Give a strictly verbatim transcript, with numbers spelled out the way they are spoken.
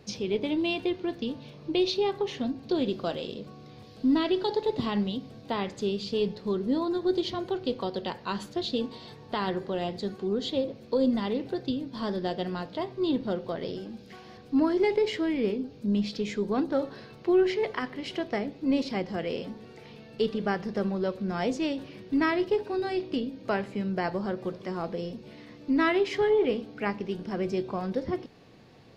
ছেলেদের মেয়েদের প্রতি বেশি আকর্ষণ তৈরি করে। নারী কতটা ধার্মিক তার চেয়ে সে ধর্মীয় অনুভূতি সম্পর্কে কতটা আস্থাশীল তার উপর একজন পুরুষের ওই নারীর প্রতি ভালো লাগার মাত্রা নির্ভর করে। মহিলাদের শরীরের মিষ্টি সুগন্ধ পুরুষের আকৃষ্টতায় নেশায় ধরে। এটি বাধ্যতামূলক নয় যে নারীকে কোনো একটি পারফিউম ব্যবহার করতে হবে। নারীর শরীরে প্রাকৃতিকভাবে যে গন্ধ থাকে